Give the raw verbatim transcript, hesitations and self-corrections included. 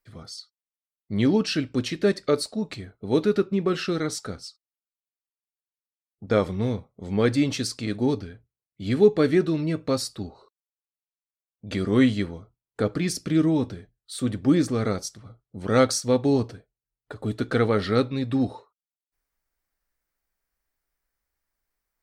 вас. Не лучше ли почитать от скуки вот этот небольшой рассказ? Давно, в младенческие годы, его поведал мне пастух. Герой его — каприз природы, судьбы и злорадства, враг свободы, какой-то кровожадный дух.